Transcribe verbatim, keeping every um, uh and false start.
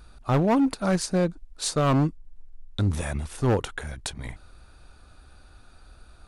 "I want," I said, "some—" and then a thought occurred to me.